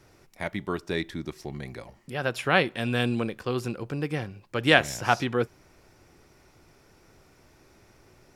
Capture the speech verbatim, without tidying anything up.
Happy birthday to the flamingo. Yeah, that's right. And then when it closed and opened again. But yes, yes. happy birthday.